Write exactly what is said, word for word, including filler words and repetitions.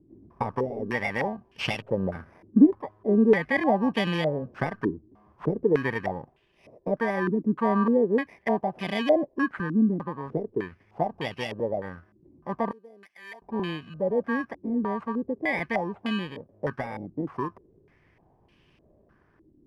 Atea egera do, sartzen da. Bit, ongi etorri egiten diogu. Sartu, sartu bendirrik dago. Atea irekitzen diogu, eta zerraien utzi egin dugu. Sartu, sartu atea egera do. Etorri den leku beretik, hildo ez egiteko atea izten dugu. Eta bizik,